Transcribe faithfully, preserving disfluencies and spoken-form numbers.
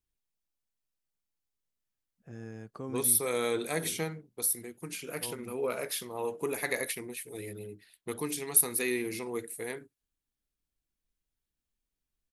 آه بص، كوميدي. آه، الاكشن بس ما يكونش الاكشن اللي هو اكشن على كل حاجه اكشن، مش يعني ما يكونش مثلا زي جون ويك، فاهم؟